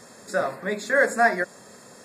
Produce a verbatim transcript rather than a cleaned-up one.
So make sure it's not your